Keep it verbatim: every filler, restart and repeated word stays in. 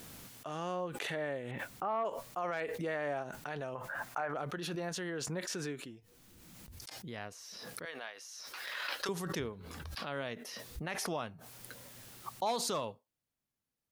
Okay. Oh, all right. Yeah, yeah, yeah. I know. I'm, I'm pretty sure the answer here is Nick Suzuki. Yes. Very nice. Two for two. All right. Next one. Also,